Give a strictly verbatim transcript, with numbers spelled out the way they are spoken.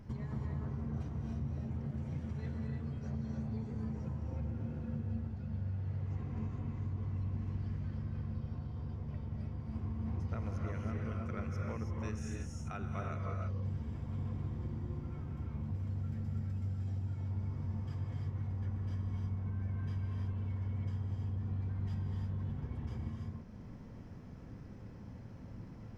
Estamos viajando en Transportes Alvarado.